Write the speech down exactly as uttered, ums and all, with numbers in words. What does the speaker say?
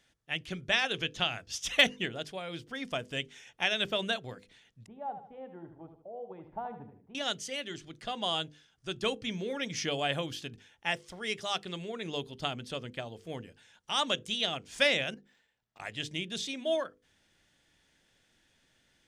and combative at times tenure. That's why I was brief, I think, at N F L Network. Deion Sanders was always kind to me. Deion Sanders would come on the Dopey Morning Show I hosted at three o'clock in the morning local time in Southern California. I'm a Deion fan. I just need to see more.